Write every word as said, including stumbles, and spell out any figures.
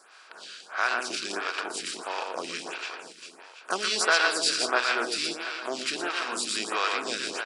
هر موضوع توضیح ها آیه. اما یه سرنوشت عملیاتی ممکنه روزگاری نداره.